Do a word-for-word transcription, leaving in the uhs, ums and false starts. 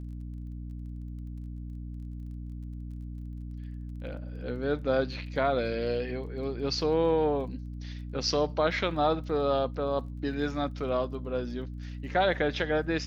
É, é verdade, cara. É, eu, eu, eu sou eu sou apaixonado pela, pela beleza natural do Brasil. E, cara, eu quero te agradecer.